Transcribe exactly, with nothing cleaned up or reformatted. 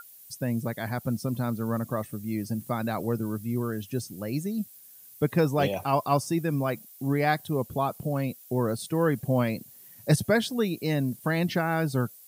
things. Like I happen sometimes to run across reviews and find out where the reviewer is just lazy, because like yeah. I'll, I'll see them like react to a plot point or a story point, especially in franchise or